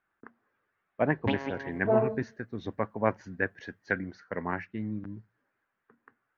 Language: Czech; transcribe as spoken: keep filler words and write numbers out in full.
Pane komisaři, nemohl byste to zopakovat zde před celým shromážděním?